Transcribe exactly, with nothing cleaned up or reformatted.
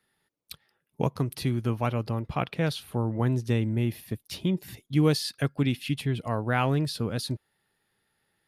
Welcome to the Vital Dawn podcast for Wednesday, May fifteenth. U S equity futures are rallying, so S and P